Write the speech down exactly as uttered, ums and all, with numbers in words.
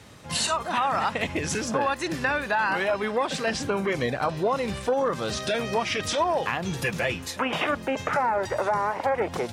Shock horror. It is, isn't it? Oh, I didn't know that. Yeah, we wash less than women, and one in four of us don't wash at all. And debate. We should be proud of our heritage.